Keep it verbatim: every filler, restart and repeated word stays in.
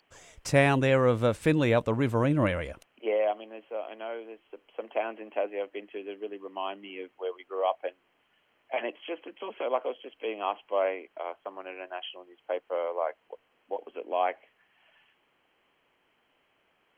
town there of uh, Finley up the Riverina area. Yeah, I mean, there's uh, I know there's some towns in Tassie I've been to that really remind me of where we grew up, and and it's just it's also like I was just being asked by uh, someone in a national newspaper, like what, what was it like